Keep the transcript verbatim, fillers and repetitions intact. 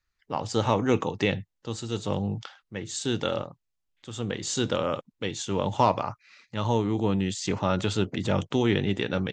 老字号热狗店，都是这种美式的，就是美式的美食文化吧。然后，如果你喜欢就是比较多元一点的美